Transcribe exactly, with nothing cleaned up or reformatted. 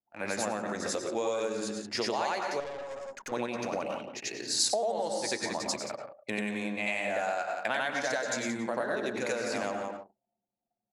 and I just wanted to bring this up, was July twelfth, twenty twenty, which is almost six months ago. You know what I mean? And uh, and I reached out to you primarily because, you know,